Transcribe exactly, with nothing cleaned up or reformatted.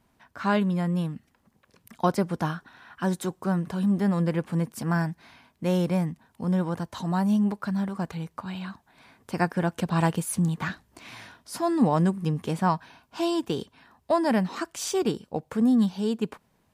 가을미녀님, 어제보다 아주 조금 더 힘든 오늘을 보냈지만 내일은 오늘보다 더 많이 행복한 하루가 될 거예요. 제가 그렇게 바라겠습니다. 손원욱님께서 헤이디, 오늘은 확실히 오프닝이 헤이디